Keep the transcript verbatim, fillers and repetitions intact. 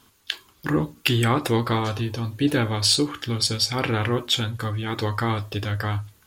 Rocki advokaadid on pidevas suhtluses härra Rodtšenkovi advokaatidega.